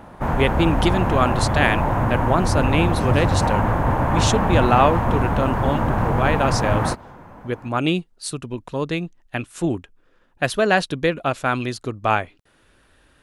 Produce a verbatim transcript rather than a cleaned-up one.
We had been given to understand that once our names were registered, we should be allowed to return home to provide ourselves with money, suitable clothing, and food, as well as to bid our families goodbye.